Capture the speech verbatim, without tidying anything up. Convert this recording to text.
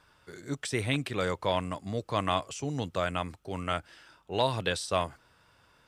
yksi henkilö, joka on mukana sunnuntaina, kun Lahdessa